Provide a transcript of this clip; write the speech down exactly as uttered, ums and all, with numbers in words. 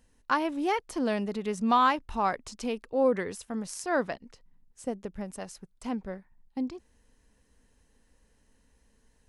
"I have yet to learn that it is my part to take orders from a servant," said the princess with temper, and did